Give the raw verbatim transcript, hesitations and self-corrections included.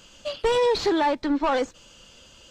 Special item for a